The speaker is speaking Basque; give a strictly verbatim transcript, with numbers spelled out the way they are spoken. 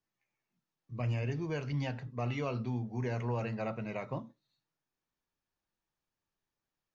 Baina eredu berdinak balio al du gure arloaren garapenerako?